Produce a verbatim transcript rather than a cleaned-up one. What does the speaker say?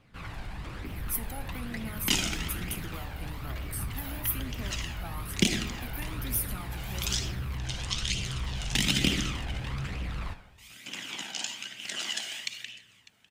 So don't bring the nasty into the whelping rocks. Now here's the important part. The ground is started heavily.